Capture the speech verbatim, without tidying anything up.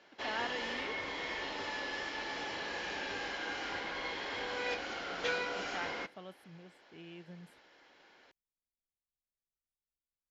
Cara aí. O cara falou assim, meus dedos.